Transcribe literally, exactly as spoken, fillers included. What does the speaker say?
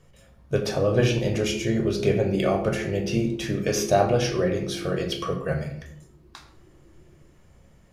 The television industry was given the opportunity to establish ratings for its programming.